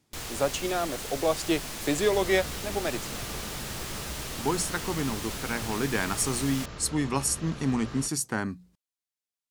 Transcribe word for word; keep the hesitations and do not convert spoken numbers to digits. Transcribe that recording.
Začínáme v oblasti fyziologie nebo medicíny. Boj s rakovinou, do kterého lidé nasazují svůj vlastní imunitní systém.